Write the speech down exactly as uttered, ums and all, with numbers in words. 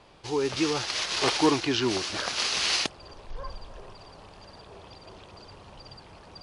Другое дело подкормки животных.